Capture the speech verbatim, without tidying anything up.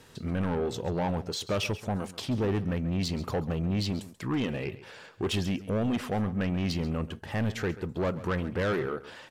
minerals along with a special form of chelated magnesium called magnesium threonate, which is the only form of magnesium known to penetrate the blood-brain barrier